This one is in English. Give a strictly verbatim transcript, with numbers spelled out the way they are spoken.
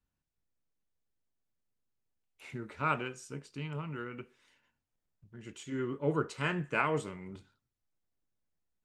You got it, sixteen hundred. Brings you to over ten thousand.